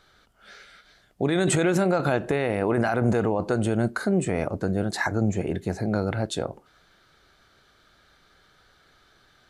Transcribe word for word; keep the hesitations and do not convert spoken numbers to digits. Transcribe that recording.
우리는 죄를 생각할 때 우리 나름대로 어떤 죄는 큰 죄, 어떤 죄는 작은 죄 이렇게 생각을 하죠.